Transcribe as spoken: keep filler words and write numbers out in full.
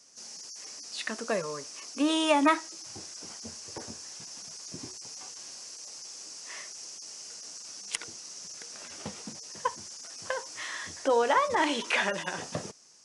シカとかよ。おいリアナ、取らないから